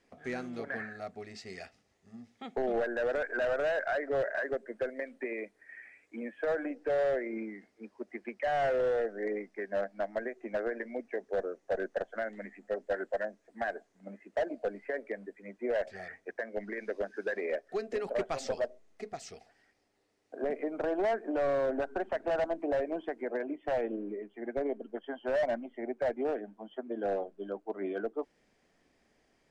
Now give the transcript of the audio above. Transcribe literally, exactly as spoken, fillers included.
Peando con la policía. Uh, la verdad, la verdad algo, algo totalmente insólito y injustificado, de que nos, nos molesta y nos duele mucho por, por el personal municipal, por el personal municipal y policial que en definitiva claro. están cumpliendo con su tarea. Cuéntenos qué pasó. ¿Qué pasó? En realidad lo, lo expresa claramente la denuncia que realiza el, el secretario de Protección Ciudadana, mi secretario, en función de lo, de lo ocurrido. Lo que